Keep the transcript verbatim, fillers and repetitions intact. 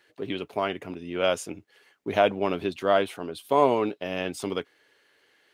but he was applying to come to the U S, and we had one of his drives from his phone, and some of the